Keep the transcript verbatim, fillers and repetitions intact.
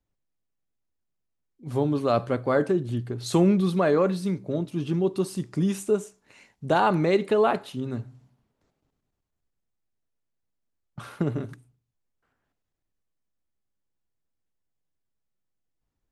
Vamos lá para a quarta dica. Sou um dos maiores encontros de motociclistas da América Latina.